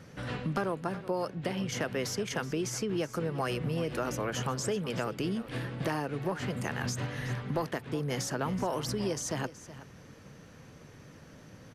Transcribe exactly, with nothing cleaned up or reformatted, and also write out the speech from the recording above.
برابر با ده شب سه شنبه سی و یکم ماه می دو هزار و شانزده میلادی در واشنگتن است. با تقدیم سلام با آرزوی صحت